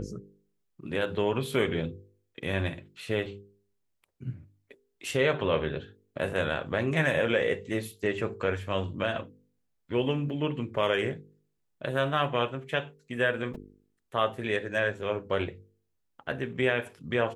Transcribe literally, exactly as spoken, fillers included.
Ya doğru söylüyorsun. Yani şey şey yapılabilir. Mesela ben gene öyle etliye sütlüye çok karışmazdım. Ben yolum bulurdum parayı. Mesela ne yapardım? Çat giderdim, tatil yeri neresi var? Bali. Hadi bir hafta, bir hafta